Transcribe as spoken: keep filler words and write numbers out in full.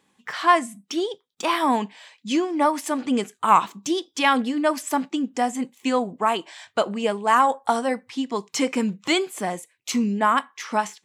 Because deep down, you know something is off. Deep down, you know something doesn't feel right, but we allow other people to convince us to not trust